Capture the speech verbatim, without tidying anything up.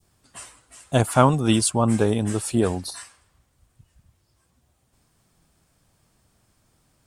I found these one day in the fields.